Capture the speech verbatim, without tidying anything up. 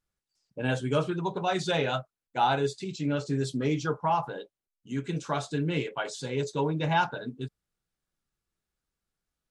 And as we go through the book of Isaiah, God is teaching us through this major prophet, you can trust in me. If I say it's going to happen, it's